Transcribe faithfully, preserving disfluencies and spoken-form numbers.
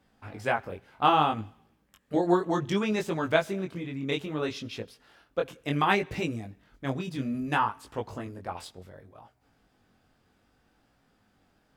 Exactly. Um, we're, we're, we're doing this and we're investing in the community, making relationships. But in my opinion, man, we do not proclaim the gospel very well.